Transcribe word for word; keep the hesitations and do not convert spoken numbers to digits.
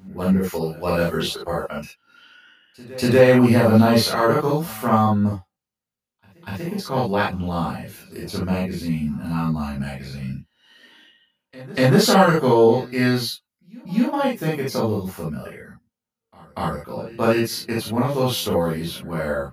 wonderful whatevers department. Today we have a nice article from, I think it's called Latin Live. It's a magazine, an online magazine. And this article is, you might think it's a little familiar article, but it's it's one of those stories where